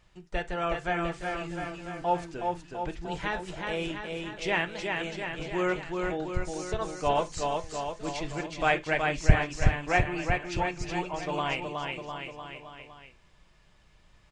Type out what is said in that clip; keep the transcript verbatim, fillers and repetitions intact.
that are very very often, often. But we have a, a jam, jam, jam in work called Son of God, God, God, which is written by Gregory Samsa. Gregory joins me on the line.